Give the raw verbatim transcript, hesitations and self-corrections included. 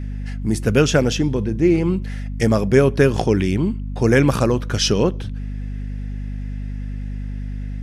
מסתבר שאנשים בודדים הם הרבה יותר חולים, כולל מחלות קשות,